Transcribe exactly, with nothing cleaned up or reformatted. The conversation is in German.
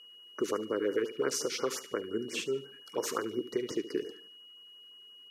gewann bei der Weltmeisterschaft bei München auf Anhieb den Titel.